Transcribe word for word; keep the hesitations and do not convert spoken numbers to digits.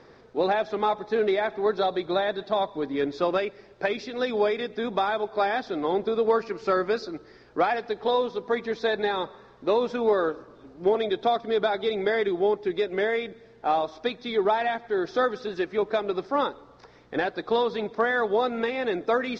We'll have some opportunity afterwards. I'll be glad to talk with you. And so they patiently waited through Bible class and on through the worship service. And right at the close, the preacher said, now, those who were wanting to talk to me about getting married, who want to get married, I'll speak to you right after services if you'll come to the front. And at the closing prayer, one man and thirty